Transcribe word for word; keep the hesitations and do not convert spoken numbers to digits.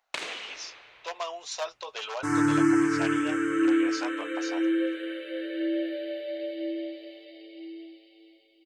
Ellis toma un salto de lo alto de la comisaría, regresando al pasado.